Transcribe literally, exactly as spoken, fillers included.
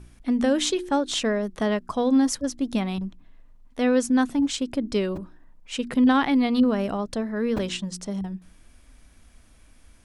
And though she felt sure that a coldness was beginning, there was nothing she could do. She could not in any way alter her relations to him.